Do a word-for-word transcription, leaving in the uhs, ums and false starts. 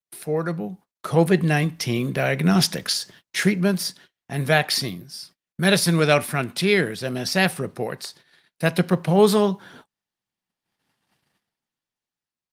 affordable COVID nineteen diagnostics, treatments, and vaccines. Medicine Without Frontiers, M S F, reports that the proposal